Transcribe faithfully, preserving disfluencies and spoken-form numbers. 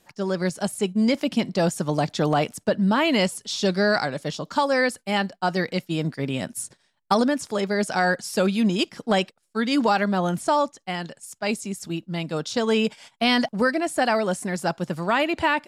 delivers a significant dose of electrolytes, but minus sugar, artificial colors, and other iffy ingredients. Element's flavors are so unique, like fruity watermelon salt and spicy sweet mango chili. And we're going to set our listeners up with a variety pack